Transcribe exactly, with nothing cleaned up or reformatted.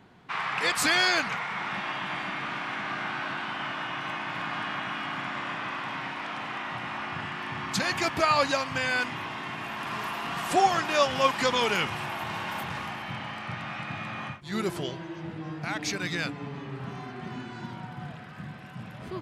It's in! Take a bow, young man. four nil Locomotive. Beautiful action again.